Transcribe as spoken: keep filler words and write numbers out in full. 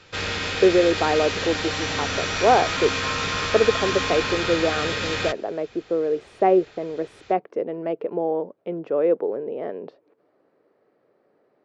be really biological, this is how sex works. It's what are the conversations around consent that make you feel really safe and respected and make it more enjoyable in the end.